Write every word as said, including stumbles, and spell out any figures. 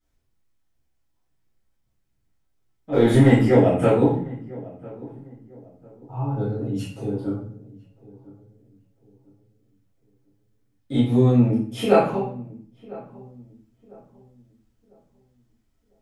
아, 요즘에 인기가 많다고? 아, 여자는 이십 대 여자. 이분 키가 커?